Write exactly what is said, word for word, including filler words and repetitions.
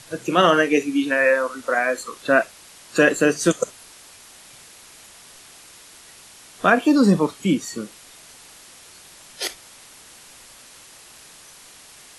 La settimana non è che si dice ho ripreso, cioè, cioè se, se... ma perché tu sei fortissimo?